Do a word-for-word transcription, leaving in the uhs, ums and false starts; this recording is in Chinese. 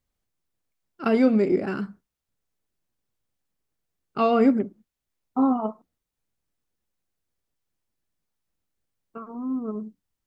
啊，用美元啊？哦，用美哦哦